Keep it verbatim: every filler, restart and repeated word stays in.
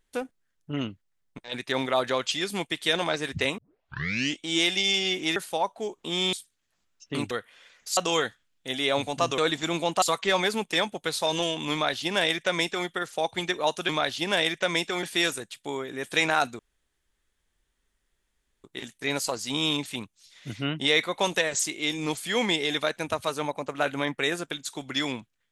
Hum. Ele tem um grau de autismo pequeno, mas ele tem. E ele, ele tem foco em, em dor. Contador. Ele é um contador. Então ele vira um contador. Só que ao mesmo tempo, o pessoal não, não imagina, ele também tem um hiperfoco em auto. Imagina, ele também tem uma defesa. Tipo, ele é treinado. Ele treina sozinho, enfim. Uhum. E aí o que acontece? Ele, no filme, ele vai tentar fazer uma contabilidade de uma empresa para ele descobrir um,